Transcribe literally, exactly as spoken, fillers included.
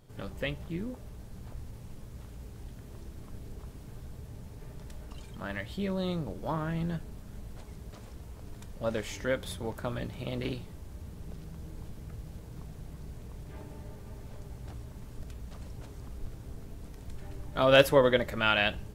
No, thank you. Minor healing, wine. Leather strips will come in handy. Oh, that's where we're going to come out at.